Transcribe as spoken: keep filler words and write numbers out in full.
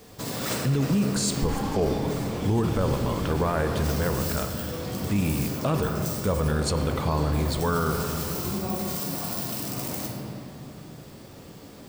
In the weeks before Lord Bellomont arrived in America, the other governors of the colonies were